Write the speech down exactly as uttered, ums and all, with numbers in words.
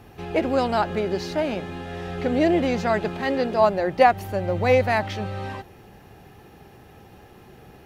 it will not be the same. Communities are dependent on their depth and the wave action